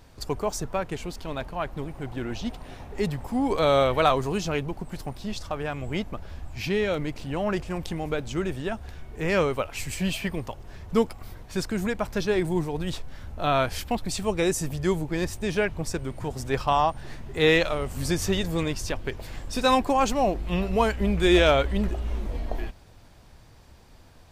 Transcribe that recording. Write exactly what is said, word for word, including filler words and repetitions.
Notre corps, c'est pas quelque chose qui est en accord avec nos rythmes biologiques et du coup, euh, voilà, aujourd'hui j'arrive beaucoup plus tranquille, je travaille à mon rythme, j'ai euh, mes clients, les clients qui m'embêtent, je les vire et euh, voilà, je suis, je suis content. Donc, c'est ce que je voulais partager avec vous aujourd'hui. Euh, je pense que si vous regardez cette vidéo, vous connaissez déjà le concept de course des rats et euh, vous essayez de vous en extirper. C'est un encouragement. Moi, une des... Euh, une...